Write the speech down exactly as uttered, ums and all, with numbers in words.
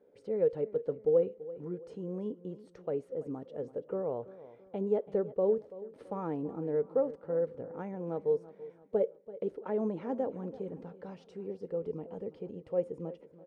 stereotype, but the boy routinely eats twice as much as the girl, and yet they're both fine on their growth curve, their iron levels. But if I only had that one kid and thought, gosh, two years ago did my other kid eat twice as much,